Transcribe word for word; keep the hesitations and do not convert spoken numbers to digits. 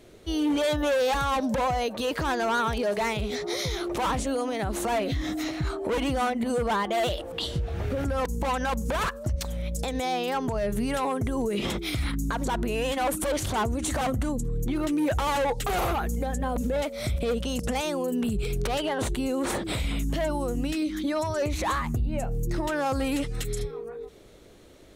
Let me young boy get caught around your game. Before I shoot him in the face. What you gonna do about that? Pull up on the block. And man, young boy, if you don't do it, I'm stopping you in no face clap. What you gonna do? You gonna be all uh, no, no, man. Hey, keep playing with me. They ain't got no skills. Play with me. You only shot. Yeah, come on, leave.